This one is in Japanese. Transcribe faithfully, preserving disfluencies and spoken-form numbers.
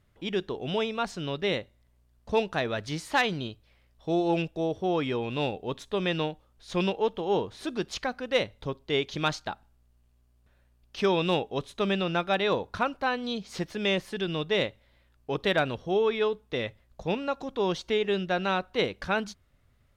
いると思いますので、今回は実際に法音効法要のお勤めのその音をすぐ近くで取ってきました。今日のお勤めの流れを簡単に説明するので、お寺の法要ってこんなことをしているんだなって感じ